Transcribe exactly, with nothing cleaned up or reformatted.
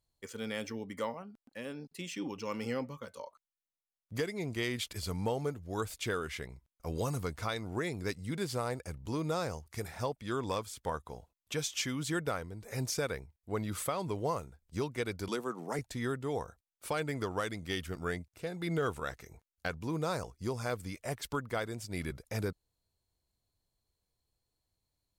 Ethan and Andrew will be gone, and T-Shu will join me here on Buckeye Talk. Getting engaged is a moment worth cherishing. A one-of-a-kind ring that you design at Blue Nile can help your love sparkle. Just choose your diamond and setting. When you've found the one, you'll get it delivered right to your door. Finding the right engagement ring can be nerve-wracking. At Blue Nile, you'll have the expert guidance needed and a